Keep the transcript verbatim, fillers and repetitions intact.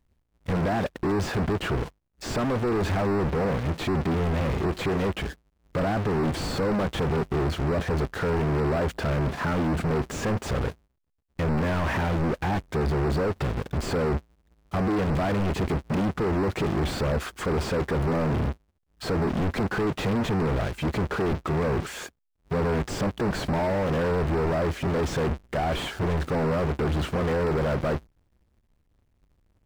And that is habitual. Some of it is how you were born. It's your D N A. It's your nature. But I believe so much of it is what has occurred in your lifetime and how you've made sense of it. And now how you act as a result of it. And so I'll be inviting you to take a deeper look at yourself for the sake of learning, so that you can create change in your life. You can create growth. Whether it's something small, an area of your life, you may say, gosh, everything's going well, but there's this one area that I'd like